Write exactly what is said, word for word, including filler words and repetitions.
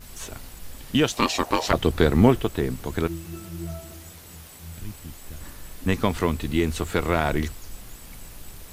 Io stesso ho pensato per molto tempo che la nei confronti di Enzo Ferrari,